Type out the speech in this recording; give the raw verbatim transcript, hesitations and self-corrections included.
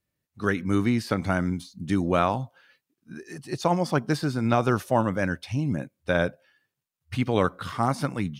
great movies sometimes do well. It's almost like this is another form of entertainment that people are constantly